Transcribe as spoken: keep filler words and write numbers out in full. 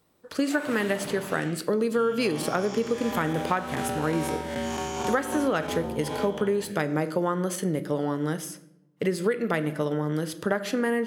Please recommend us to your friends or leave a review so other people can find the podcast more easily. The Rest is Electric is co-produced by Michael Wanless and Nicola Wanless. It is written by Nicola Wanless, production managed